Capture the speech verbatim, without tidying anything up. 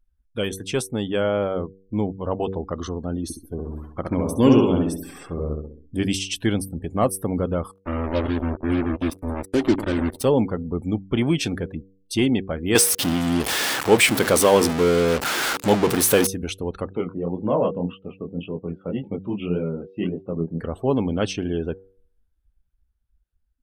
Да, если честно, я ну, работал как журналист, как новостной журналист в две тысячи четырнадцатом — две тысячи пятнадцатом годах во время боевых действий на востоке Украины. В целом, как бы, ну, привычен к этой теме, повестке. И, в общем-то, казалось бы, мог бы представить себе, что вот как только я узнал о том, что что-то начало происходить, мы тут же сели с тобой к микрофонам и начали записывать.